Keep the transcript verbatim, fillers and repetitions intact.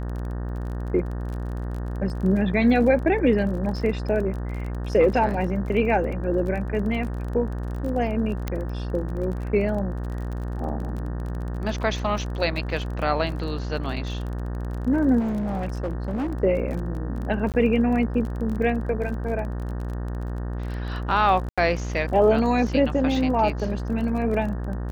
Tipo, mas, mas ganhou bué prémios, eu não sei a história. Por isso, eu estava Ok. mais intrigada em ver o da Branca de Neve porque houve polémicas sobre o filme. Oh, Mas quais foram as polémicas para além dos anões? não, não, não, não é sobre os anões, é, a rapariga não é tipo branca, branca, branca. Ah, ok, certo. Ela Pronto, não é sim, não preta faz nem mulata, sentido. mas também não é branca.